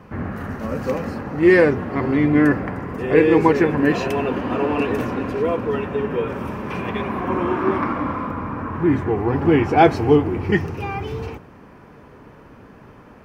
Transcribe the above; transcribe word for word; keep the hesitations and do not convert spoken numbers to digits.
Oh, that's awesome. Yeah, I mean, they're, I didn't know much information. I don't want to interrupt or anything, but can I get a photo over it? Please, Wolverine, please, absolutely.